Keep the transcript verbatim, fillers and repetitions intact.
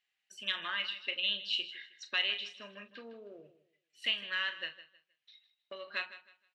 Assim, a mais diferente, as paredes estão muito sem nada. Colocar